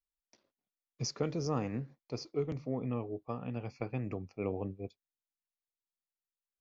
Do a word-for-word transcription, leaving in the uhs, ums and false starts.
Es könnte sein, dass irgendwo in Europa ein Referendum verloren wird.